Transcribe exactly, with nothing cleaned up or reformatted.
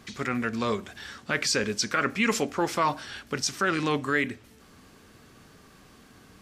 you put it under load. Like I said, it's got a beautiful profile, but it's a fairly low grade